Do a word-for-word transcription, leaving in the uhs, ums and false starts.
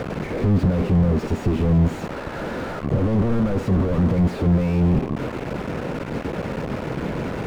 who's making those decisions. I think one of the most important things for me